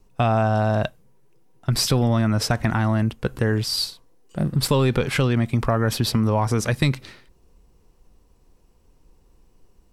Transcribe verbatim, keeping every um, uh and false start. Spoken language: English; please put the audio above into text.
Uh, I'm still only on the second island, but there's I'm slowly but surely making progress through some of the bosses. I think